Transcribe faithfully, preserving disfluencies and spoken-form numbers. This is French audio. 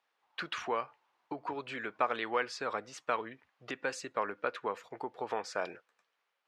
Toutefois, au cours du le parler walser a disparu, dépassé par le patois franco-provençal.